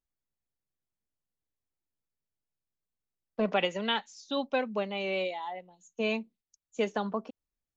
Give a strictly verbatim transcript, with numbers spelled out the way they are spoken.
Me parece una súper buena idea. Además que si está un poquito